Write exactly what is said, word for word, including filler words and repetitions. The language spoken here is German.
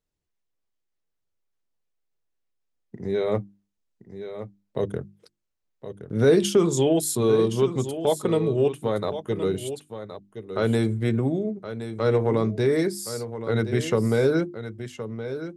Ja, ja, okay. Okay. Welche Soße Welche wird mit Soße trockenem Rotwein mit trockenem abgelöscht? Rotwein abgelöscht? Eine Veloux, eine, eine Hollandaise, eine, Hollandaise, eine Bechamel, eine Bechamel